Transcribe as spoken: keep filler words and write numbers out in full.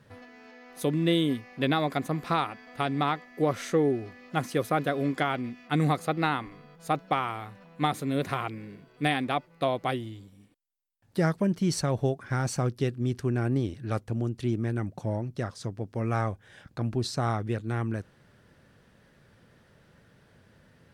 สมนี้ได้นำเอาการสัมภาษณ์ท่านมาร์คกัวชูนักเชี่ยวชาญจากองค์การอนุรักษ์สัตว์น้ำสัตว์ป่ามาเสนอทานในอันดับต่อไปจากวันที่ยี่สิบหกหายี่สิบเจ็ดมิถุนายนนี้รัฐมนตรีแม่น้ำของจากสปป.ลาวกัมพูชาเวียดนามและ